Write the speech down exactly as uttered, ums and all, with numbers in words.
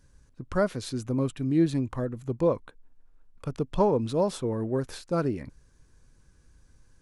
The preface is the most amusing part of the book, but the poems also are worth studying.